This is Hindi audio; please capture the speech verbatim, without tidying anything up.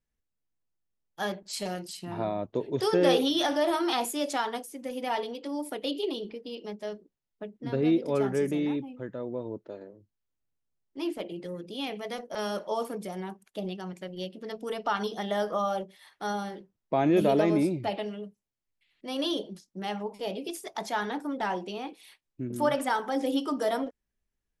अच्छा अच्छा। हाँ तो तो उससे दही अगर हम ऐसे अचानक से दही डालेंगे तो वो फटेगी नहीं, क्योंकि मतलब फटना का दही भी तो चांसेस है ऑलरेडी ना, नहीं? फटा हुआ होता है। नहीं फटी तो होती है, मतलब अ, और फट जाना कहने का मतलब ये है कि मतलब पूरे पानी अलग और अ, पानी तो दही डाला का ही वो नहीं। पैटर्न। नहीं नहीं, मैं वो कह रही हूँ कि जैसे अचानक हम डालते हैं, फॉर हम्म। एग्जाम्पल दही को गर्म